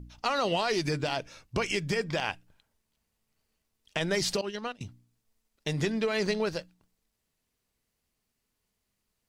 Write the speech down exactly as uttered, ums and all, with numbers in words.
I don't know why you did that, but you did that. And they stole your money and didn't do anything with it.